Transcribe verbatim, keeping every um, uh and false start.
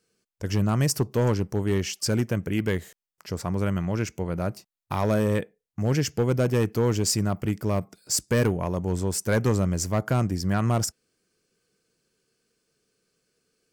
Takže namiesto toho, že povieš celý ten príbeh, čo samozrejme môžeš povedať, ale môžeš povedať aj to, že si napríklad z Peru alebo zo Stredozeme, z Wakandy, z Mianmarska.